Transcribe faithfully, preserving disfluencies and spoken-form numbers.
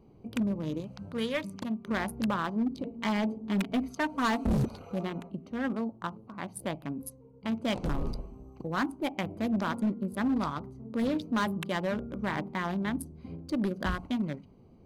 Accumulated, players can press the button to add an extra five moves with an interval of five seconds. Attack mode. Once the attack button is unlocked, players must gather red elements to build up energy.